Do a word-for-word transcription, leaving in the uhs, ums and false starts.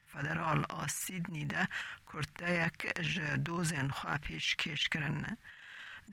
فدرال آ سیدنی ده کرتایک ج دوزن خواه پیش کش کرن